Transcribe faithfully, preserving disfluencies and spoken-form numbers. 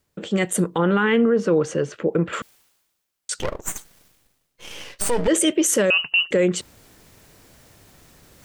looking at some online resources for improving skills. So this episode is going to